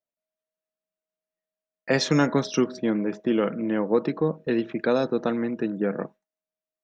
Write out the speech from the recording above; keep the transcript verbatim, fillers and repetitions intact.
Es una construcción de estilo neogótico edificada totalmente en hierro.